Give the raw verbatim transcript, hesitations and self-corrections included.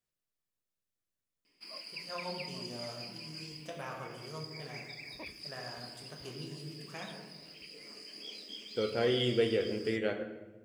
Thế theo ông thì ờ, đi Cát Bà hợp lý không? Hay là hay là chúng ta kiến nghị đi chỗ khác? Tôi thấy bây giờ công ty ra